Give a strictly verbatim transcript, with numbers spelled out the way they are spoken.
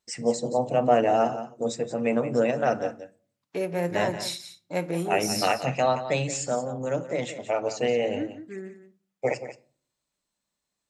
Se você não trabalhar, você também não ganha nada, É né? verdade. É bem Aí isso. bate aquela tensão grotesca para você. Uhum.